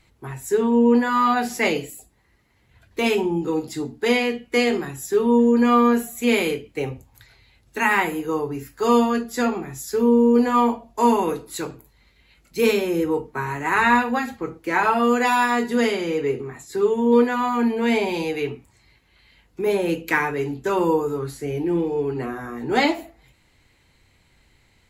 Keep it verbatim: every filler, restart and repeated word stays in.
Más uno, seis. Tengo un chupete, más uno, siete. Traigo bizcocho, más uno, ocho. Llevo paraguas porque ahora llueve, más uno, nueve. Me caben todos en una nuez.